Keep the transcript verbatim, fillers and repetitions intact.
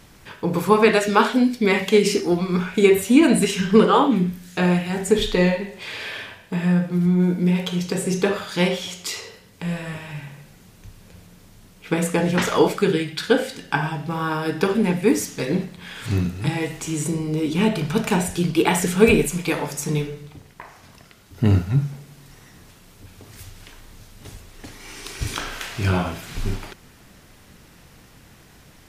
Und bevor wir das machen, merke ich, um jetzt hier einen sicheren Raum äh, herzustellen, ähm, merke ich, dass ich doch recht, äh, ich weiß gar nicht, ob es aufgeregt trifft, aber doch nervös bin, mhm. äh, diesen, ja, den Podcast, die, die erste Folge jetzt mit dir aufzunehmen. Mhm. Ja,